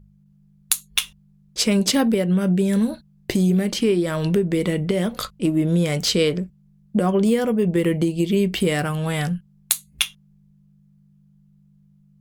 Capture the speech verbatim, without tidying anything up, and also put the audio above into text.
Ceng cabit mabino, pii ma tye yamo bebedo adek i wi mia acel, dok lyero bebedo digiri pyera ang'wen.